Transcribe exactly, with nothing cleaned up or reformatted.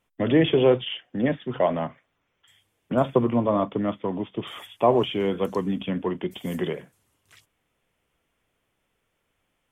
No dzieje się rzecz niesłychana. Miasto wygląda na to, miasto Augustów stało się zakładnikiem politycznej gry.